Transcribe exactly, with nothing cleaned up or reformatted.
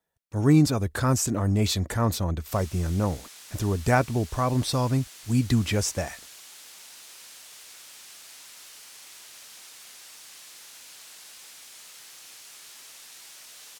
Marines are the constant our nation counts on to fight the unknown. And through adaptable problem solving, we do just that.